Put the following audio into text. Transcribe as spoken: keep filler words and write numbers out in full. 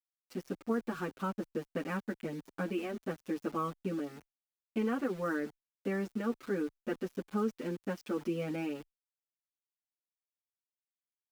to support the hypothesis that Africans are the ancestors of all humans. In other words, there is no proof that the supposed ancestral D N A